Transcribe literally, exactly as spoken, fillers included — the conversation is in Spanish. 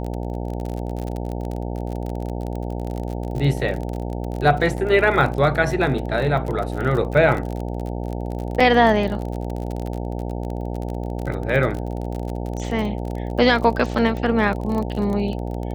Dice, la peste negra mató a casi la mitad de la población europea. Verdadero. Verdadero. Sí. Pues yo creo que fue una enfermedad como que muy,